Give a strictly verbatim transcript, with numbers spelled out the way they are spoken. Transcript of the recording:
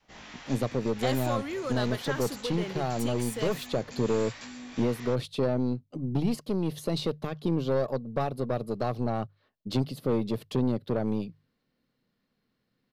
zapowiedzenia najnowszego odcinka, no i gościa, który jest gościem bliskim mi w sensie takim, że od bardzo, bardzo dawna dzięki swojej dziewczynie, która mi